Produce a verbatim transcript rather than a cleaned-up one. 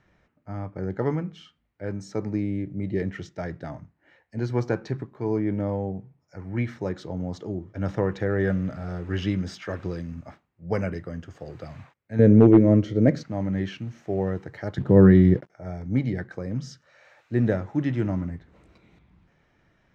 uh, by the government, and suddenly media interest died down. And this was that typical, you know, a reflex almost. Oh, an authoritarian uh, regime is struggling. When are they going to fall down? And then moving on to the next nomination for the category uh, media claims. Linda, who did you nominate?